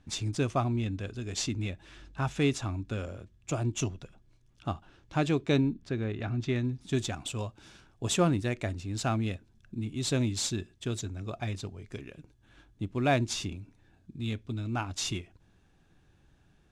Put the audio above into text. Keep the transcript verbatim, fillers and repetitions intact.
情这方面的这个信念，他非常的专注的啊，他就跟这个杨坚就讲说，我希望你在感情上面，你一生一世就只能够爱着我一个人，你不滥情，你也不能纳妾。